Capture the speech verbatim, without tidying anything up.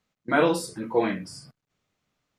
Medals and coins.